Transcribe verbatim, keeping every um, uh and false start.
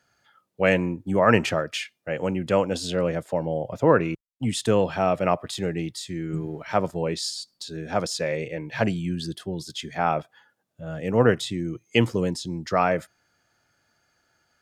when you aren't in charge, right? When you don't necessarily have formal authority, you still have an opportunity to have a voice, to have a say, and how to use the tools that you have uh, in order to influence and drive